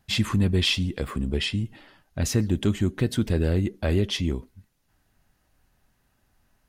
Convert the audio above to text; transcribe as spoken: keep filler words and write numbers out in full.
Shifunabashi à Funabashi à celle de Tokyo Katsutadai à Yachiyo.